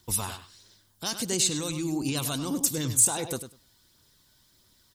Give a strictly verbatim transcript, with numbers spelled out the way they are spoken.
טובה. רק כדי שלא יהיו אי הבנות באמצע את...